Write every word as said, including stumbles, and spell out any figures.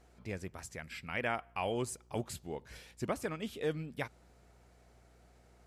der Sebastian Schneider aus Augsburg. Sebastian und ich, ähm, ja,